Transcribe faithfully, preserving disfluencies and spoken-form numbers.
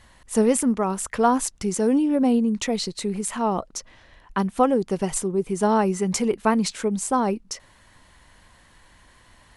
So Isumbras clasped his only remaining treasure to his heart, and followed the vessel with his eyes until it vanished from sight.